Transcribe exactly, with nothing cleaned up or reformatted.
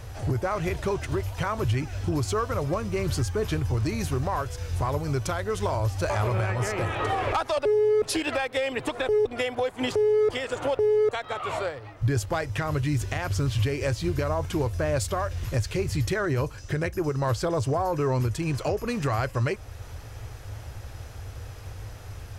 without head coach Rick Comegy, who was serving a one-game suspension for these remarks following the Tigers' loss to Alabama State. I thought they cheated that game. They took that game away from these kids. That's what I got to say. Despite Comegy's absence, J S U got off to a fast start as Casey Terrio connected with Marcellus Wilder on the team's opening drive from eight.